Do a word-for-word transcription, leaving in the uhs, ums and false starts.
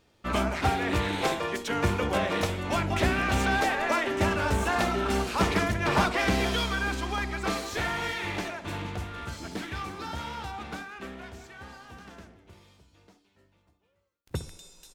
But honey, you turned away. What can I say? What can I say? How can you, how can you do me this way? 'Cause I'm chained to your love and affection.